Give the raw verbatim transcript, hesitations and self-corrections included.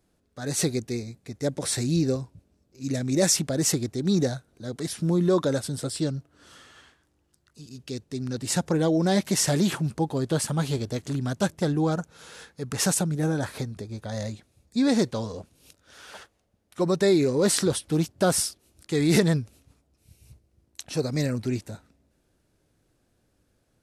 parece que te, que te ha poseído, y la mirás y parece que te mira, la, es muy loca la sensación, y, y que te hipnotizás por el agua. Una vez que salís un poco de toda esa magia, que te aclimataste al lugar, empezás a mirar a la gente que cae ahí, y ves de todo. Como te digo, ves los turistas que vienen, yo también era un turista,